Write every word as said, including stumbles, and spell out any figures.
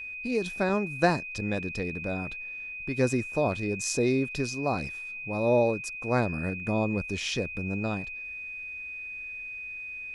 He had found that to meditate about, because he thought he had saved his life, while all its glamour had gone with the ship in the night.